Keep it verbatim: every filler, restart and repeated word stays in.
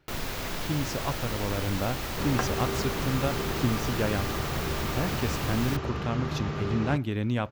Kimisi at arabalarında, kimisi at sırtında, kimisi yaya. Herkes kendini kurtarmak için elinden geleni yaptı.